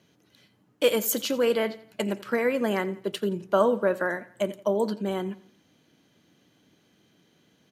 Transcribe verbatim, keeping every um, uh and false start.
It is situated in the prairie land between Bow River and Old Man.